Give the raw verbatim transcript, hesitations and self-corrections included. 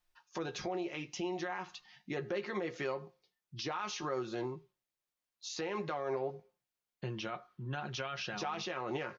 for the twenty eighteen draft, you had Baker Mayfield, Josh Rosen, Sam Darnold, and jo- not Josh Allen. Josh Allen, yeah.